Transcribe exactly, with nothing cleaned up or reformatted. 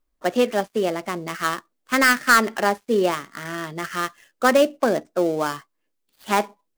ประเทศรัสเซียแล้วกันนะคะธนาคารรัสเซียอ่านะคะก็ได้เปิดตัว Chat